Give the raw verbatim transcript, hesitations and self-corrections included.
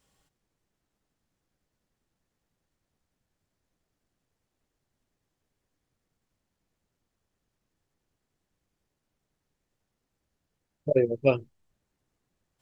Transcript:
ايوه فاهم.